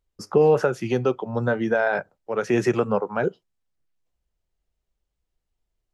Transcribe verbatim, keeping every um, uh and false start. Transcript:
sus cosas, siguiendo como una vida, por así decirlo, normal.